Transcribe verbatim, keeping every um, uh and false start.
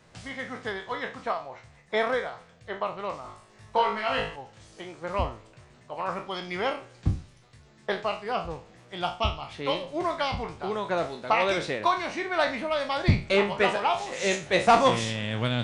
Fíjense ustedes, hoy escuchamos Herrera en Barcelona, Colmenarejo en Ferrol. Como no se pueden ni ver, el partidazo en Las Palmas. Sí. Todo, uno en cada punta. Uno en cada punta, ¿para qué debe ser? Coño sirve la emisora de Madrid? Empeza ¿Empezamos? Eh, bueno.